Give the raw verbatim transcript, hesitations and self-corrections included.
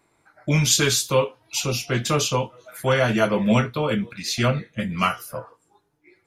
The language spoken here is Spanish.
Un sexto sospechoso fue hallado muerto en prisión en marzo.